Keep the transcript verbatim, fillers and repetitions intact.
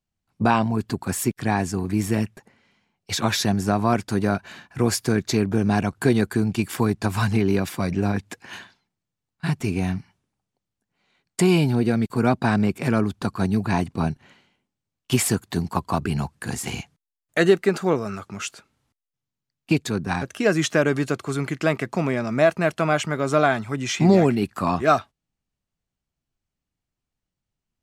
Bámultuk a szikrázó vizet, és az sem zavart, hogy a rossz tölcsérből már a könyökünkig folyt a vaníliafagylalt. Hát igen. Tény, hogy amikor apámék elaludtak a nyugágyban, kiszöktünk a kabinok közé. Egyébként hol vannak most? Kicsodák? Hát ki az Istenről vitatkozunk itt, Lenke, komolyan a Mertner Tamás meg az a lány, hogy is hívják? Mónika. Ja.